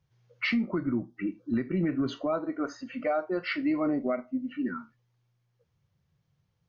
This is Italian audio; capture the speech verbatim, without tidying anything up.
Cinque gruppi, le prime due squadre classificate accedevano ai quarti di finale.